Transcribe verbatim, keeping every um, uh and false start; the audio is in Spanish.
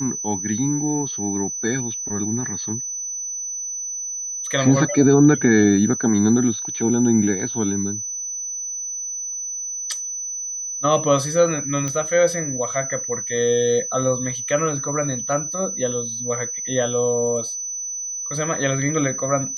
o gringos o europeos por alguna razón. Es que a lo Sí me mejor, saqué de onda que iba caminando y los escuché hablando inglés o alemán. no, pero sí donde, donde está feo es en Oaxaca, porque a los mexicanos les cobran en tanto y a los Oaxaca, y a los, ¿cómo se llama? Y a los gringos le cobran